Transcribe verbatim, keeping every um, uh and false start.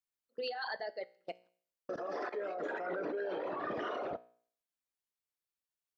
शुक्रिया अदा करती है। आपके आस्थाने पे